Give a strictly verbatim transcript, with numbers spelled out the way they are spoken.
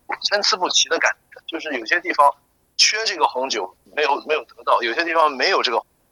参差不齐的感觉，就是有些地方缺这个红酒没有没有得到，有些地方没有这个